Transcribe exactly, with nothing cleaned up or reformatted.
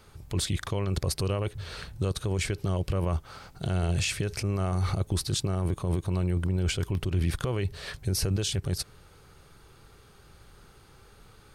polskich kolęd, pastorałek. Dodatkowo świetna oprawa e, świetlna, akustyczna w wyko- wykonaniu Gminnej Ośrodka Kultury Wiwkowej, więc serdecznie Państwu